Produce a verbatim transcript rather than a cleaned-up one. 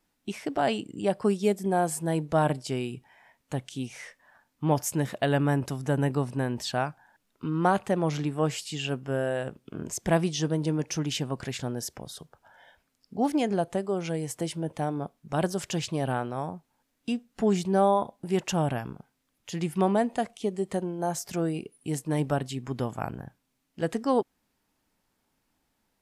I chyba jako jedna z najbardziej takich mocnych elementów danego wnętrza ma te możliwości, żeby sprawić, że będziemy czuli się w określony sposób. Głównie dlatego, że jesteśmy tam bardzo wcześnie rano i późno wieczorem, czyli w momentach, kiedy ten nastrój jest najbardziej budowany. Dlatego